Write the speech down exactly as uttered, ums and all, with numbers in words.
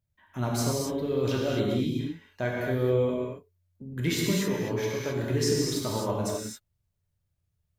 a napsalo to řada lidí, tak když skončil Oš, tak kde se budu stahovat?